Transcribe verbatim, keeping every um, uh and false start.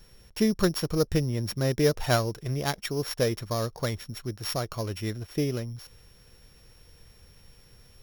Two principal opinions may be upheld in the actual state of our acquaintance with the psychology of the feelings.